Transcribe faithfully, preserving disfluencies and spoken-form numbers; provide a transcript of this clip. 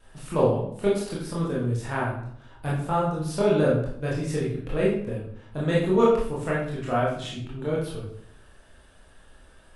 The floor, Fritz took some of them in his hand, and found them so limp that he said he could plait them and make a whip for Frank to drive the sheep and goats with.